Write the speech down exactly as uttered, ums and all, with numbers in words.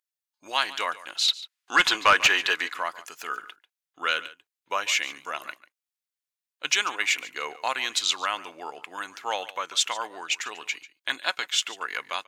Why Darkness? Written by J. Davy Crockett the third. Read by Shane Browning. A generation ago, audiences around the world were enthralled by the Star Wars trilogy, an epic story about